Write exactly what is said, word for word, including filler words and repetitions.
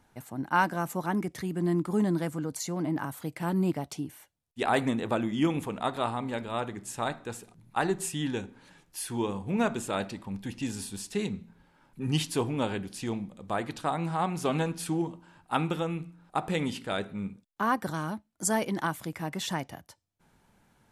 der von Agra vorangetriebenen grünen Revolution in Afrika negativ. Die eigenen Evaluierungen von Agra haben ja gerade gezeigt, dass alle Ziele zur Hungerbeseitigung durch dieses System nicht zur Hungerreduzierung beigetragen haben, sondern zu anderen Abhängigkeiten. Agra sei in Afrika gescheitert.